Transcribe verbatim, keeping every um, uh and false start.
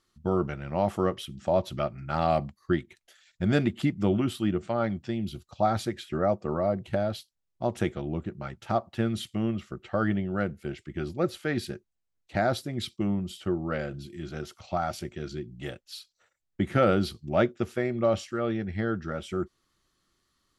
bourbon and offer up some thoughts about Knob Creek. And then to keep the loosely defined themes of classics throughout the Rodcast, I'll take a look at my top ten spoons for targeting redfish, because let's face it, casting spoons to reds is as classic as it gets. Because, like the famed Australian hairdresser,